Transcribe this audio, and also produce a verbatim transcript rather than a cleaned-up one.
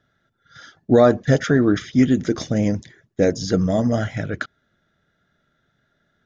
Rod Petrie refuted the claim that Zemmama had a